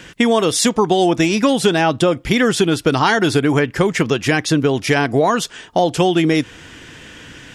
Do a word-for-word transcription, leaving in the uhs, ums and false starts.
He won a Super Bowl with the Eagles, and now Doug Peterson has been hired as a new head coach of the Jacksonville Jaguars. All told, he made